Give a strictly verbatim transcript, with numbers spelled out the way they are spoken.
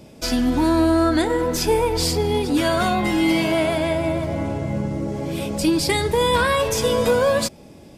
我们前世有约，今生的爱情故事。